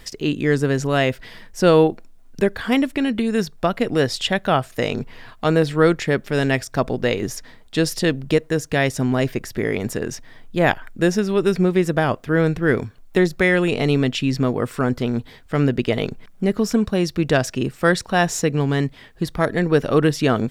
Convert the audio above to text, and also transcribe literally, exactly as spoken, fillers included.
eight years of his life. So they're kind of going to do this bucket list checkoff thing on this road trip for the next couple days, just to get this guy some life experiences. Yeah, this is what this movie's about through and through. There's barely any machismo or fronting from the beginning. Nicholson plays Budusky, first-class signalman who's partnered with Otis Young,